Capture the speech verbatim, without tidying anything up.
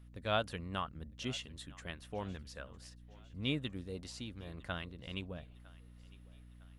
The gods are not magicians who transform themselves, neither do they deceive mankind in any way.